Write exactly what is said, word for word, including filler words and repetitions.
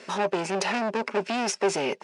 Hobbies and home book reviews. Visit